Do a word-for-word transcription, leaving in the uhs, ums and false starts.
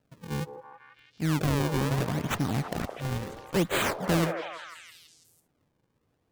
It's not like that. It's the